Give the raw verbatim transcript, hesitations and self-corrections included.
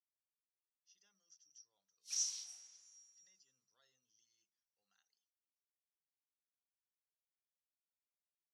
She then moved to Toronto. Canadian Brian Lee O'Malley.